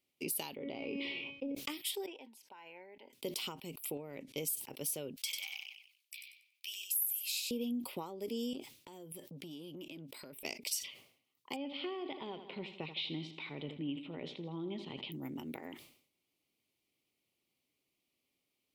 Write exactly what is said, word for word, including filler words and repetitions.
Saturday. It actually inspired the topic for this episode today. The satiating quality of being imperfect. I have had a perfectionist part of me for as long as I can remember.